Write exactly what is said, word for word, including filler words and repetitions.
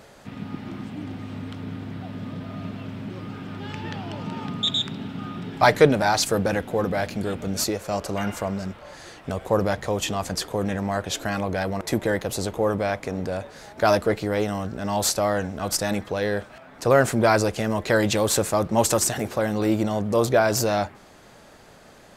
I couldn't have asked for a better quarterbacking group in the C F L to learn from than, you know, quarterback coach and offensive coordinator Marcus Crandall, guy won two Kerry Cups as a quarterback, and uh, a guy like Ricky Ray, you know, an all-star and outstanding player. To learn from guys like him, you know, Kerry Joseph, out, most outstanding player in the league, you know, those guys. Uh,